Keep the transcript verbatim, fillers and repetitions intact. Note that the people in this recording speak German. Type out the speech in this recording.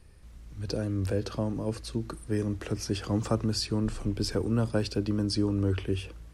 Mit einem Weltraumaufzug wären plötzlich Raumfahrtmissionen von bisher unerreichter Dimension möglich.